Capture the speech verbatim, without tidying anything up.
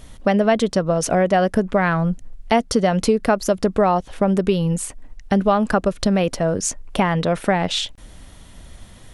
When the vegetables are a delicate brown, add to them two cups of the broth from the beans and one cup of tomatoes, canned or fresh.